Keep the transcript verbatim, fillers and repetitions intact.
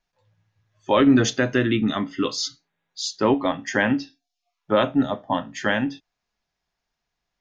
Folgende Städte liegen am Fluss: Stoke-on-Trent, Burton-upon-Trent